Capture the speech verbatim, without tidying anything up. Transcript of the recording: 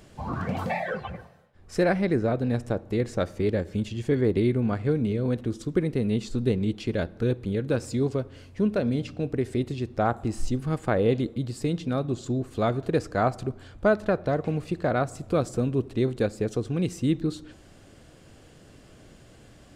Será realizada nesta terça-feira, vinte de fevereiro, uma reunião entre os superintendentes do DENIT Iratã Pinheiro da Silva, juntamente com o prefeito de Tapes, Silvio Rafaeli, e de Sentinela do Sul, Flávio Tres Castro, para tratar como ficará a situação do trevo de acesso aos municípios,